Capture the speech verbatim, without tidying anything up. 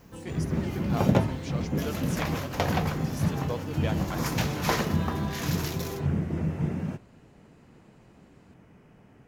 ist der Begleiter von dem Schauspieler dann sehen und ist der Lotte Bergmeister.